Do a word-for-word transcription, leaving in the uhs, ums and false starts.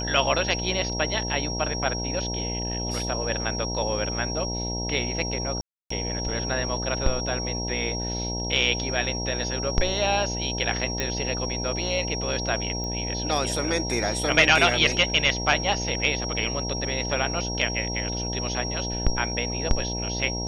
Lo gordo es que aquí en España hay un par de partidos que uno está gobernando, cogobernando, que dice que no, que Venezuela es una democracia totalmente eh, equivalente a las europeas y que la gente sigue comiendo bien, que todo está bien. Y eso no, es eso es mentira. Eso no, es mentira, no, no, y es que en España se ve, o sea, porque hay un montón de venezolanos que en, en estos últimos años han venido, pues no sé,